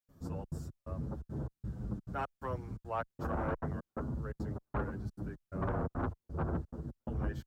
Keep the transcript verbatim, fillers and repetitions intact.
results. Um, not from lack of trying or racing hard. I just think uh, culmination